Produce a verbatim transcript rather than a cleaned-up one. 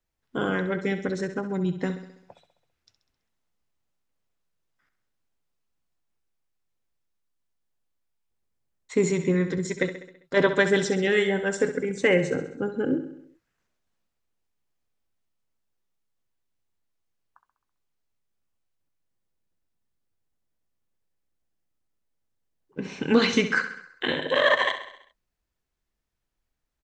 Ay, porque me parece tan bonita. Sí, sí, tiene el príncipe. Pero pues el sueño de ella no es ser princesa. Ajá. Mágico.